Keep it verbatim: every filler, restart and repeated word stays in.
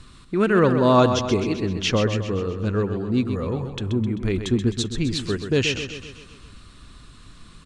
You enter a lodge gate in charge of a venerable Negro to whom you pay two bits apiece for admission.